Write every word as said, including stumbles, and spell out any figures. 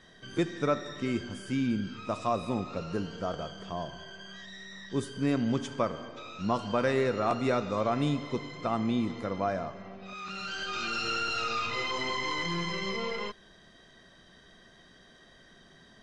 फितरत के हसीन तकाज़ों का दिल दादा था। उसने मुझ पर मकबरे राबिया दौरानी को तामीर करवाया।